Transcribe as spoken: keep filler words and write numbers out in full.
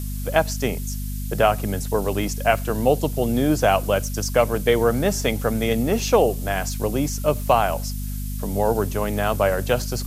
of Epstein's. The documents were released after multiple news outlets discovered they were missing from the initial mass release of files. For more, we're joined now by our Justice